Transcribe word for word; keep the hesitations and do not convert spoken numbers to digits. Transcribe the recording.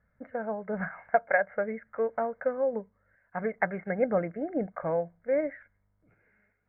Čo holdoval na pracovisku alkoholu? Aby, aby sme neboli výnimkou, vieš?